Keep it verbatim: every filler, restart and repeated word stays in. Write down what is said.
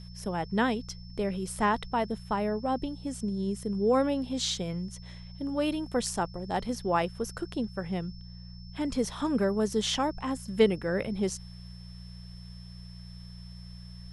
So at night, there he sat by the fire, rubbing his knees and warming his shins, and waiting for supper that his wife was cooking for him. And his hunger was as sharp as vinegar, and his